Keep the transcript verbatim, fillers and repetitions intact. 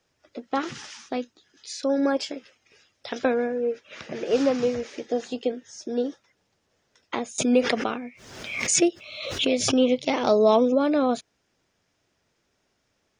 the back, like, so much, like, temporary. And in the movie theaters, you can sneak a Snicker bar. See? You just need to get a long one or